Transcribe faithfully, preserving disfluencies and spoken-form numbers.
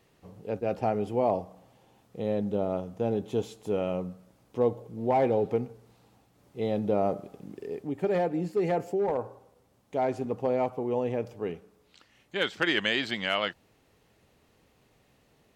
at that time as well. And uh, then it just uh, broke wide open. And uh, we could have had easily had four guys in the playoff, but we only had three. Yeah, it's pretty amazing, Alex.